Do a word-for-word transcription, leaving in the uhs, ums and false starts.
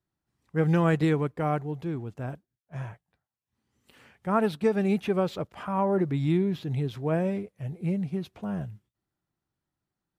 We have no idea what God will do with that act. God has given each of us a power to be used in His way and in His plan.